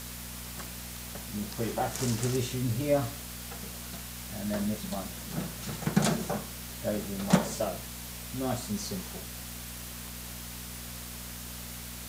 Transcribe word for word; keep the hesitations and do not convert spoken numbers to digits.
You put it back in position here, and then this one goes in like so. Nice and simple.